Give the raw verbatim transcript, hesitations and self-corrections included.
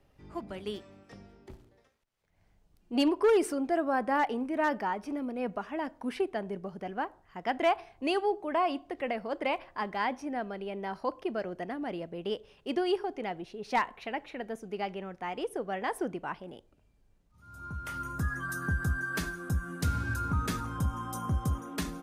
ಹುಬ್ಬಳ್ಳಿ. ನಿಮಗೂ ಈ ಸುಂದರವಾದ ಇಂದಿರಾ ಗಾಜಿನ ಮನೆ ಬಹಳ ಖುಷಿ ತಂದಿರಬಹುದಲ್ವಾ? ಹಾಗಾದ್ರೆ ನೀವು ಕೂಡ ಇತ್ತ ಕಡೆ ಹೋದ್ರೆ ಆ ಗಾಜಿನ ಮನೆಯನ್ನ ಹೊಕ್ಕಿ ಬರುವುದನ್ನ ಮರೆಯಬೇಡಿ. ಇದು ಈ ಹೊತ್ತಿನ ವಿಶೇಷ. ಕ್ಷಣ ಕ್ಷಣದ ಸುದ್ದಿಗಾಗಿ ನೋಡ್ತಾ ಇರಿ ಸುವರ್ಣ ಸುದ್ದಿವಾಹಿನಿ.